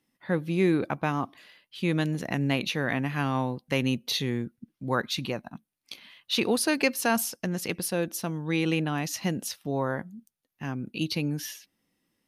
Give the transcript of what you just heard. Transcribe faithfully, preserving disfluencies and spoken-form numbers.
her view about humans and nature and how they need to work together. She also gives us in this episode some really nice hints for um, eatings